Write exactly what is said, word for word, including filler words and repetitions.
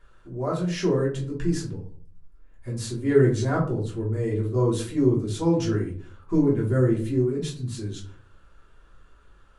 was assured to the peaceable, and severe examples were made of those few of the soldiery who, in a very few instances,